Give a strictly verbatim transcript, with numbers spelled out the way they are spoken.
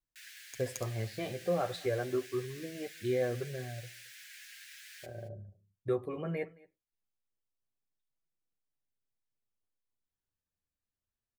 ke Stonehenge-nya itu harus jalan dua puluh menit. Iya benar. Uh, dua puluh menit.